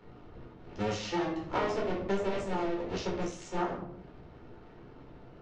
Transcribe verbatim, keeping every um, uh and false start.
You should also be busy as hell. You should be slow.